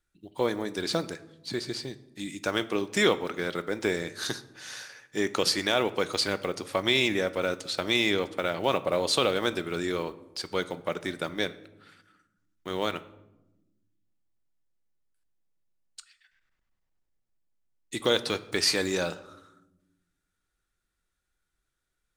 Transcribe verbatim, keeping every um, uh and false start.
Un hobby muy interesante. Sí, sí, sí. Y, y también productivo, porque de repente eh, cocinar, vos podés cocinar para tu familia, para tus amigos, para, bueno, para vos solo, obviamente, pero digo, se puede compartir también. Muy bueno. ¿Y cuál es tu especialidad?